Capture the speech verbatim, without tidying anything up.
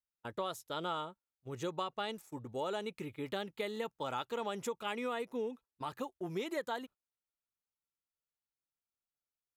धाकटो आसतना म्हज्या बापायन फुटबॉल आनी क्रिकेटांत केल्ल्या पराक्रमांच्यो काणयो आयकूंक म्हाका उमेद येताली.